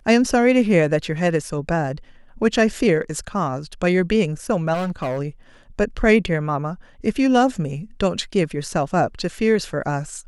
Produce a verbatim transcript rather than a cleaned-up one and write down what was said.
I am sorry to hear that your head is so bad, which I fear is caused by your being so melancholy. But pray, dear mamma, if you love me, don't give yourself up to fears for us.